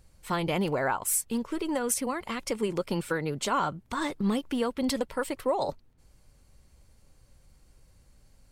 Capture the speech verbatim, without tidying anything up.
find anywhere else, including those who aren't actively looking for a new job, but might be open to the perfect role.